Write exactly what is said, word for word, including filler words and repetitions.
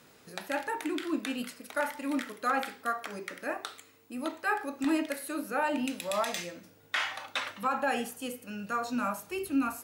А так любую берите, хоть кастрюльку, тазик какой-то, да? И вот так вот мы это все заливаем. Вода, естественно, должна остыть у нас.